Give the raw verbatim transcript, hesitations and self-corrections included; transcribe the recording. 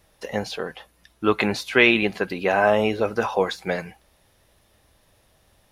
He answered, looking straight into the eyes of the horseman.